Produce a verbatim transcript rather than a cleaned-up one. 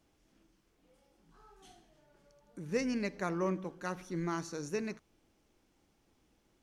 Δεν είναι καλόν το καύχημά σας, δεν είναι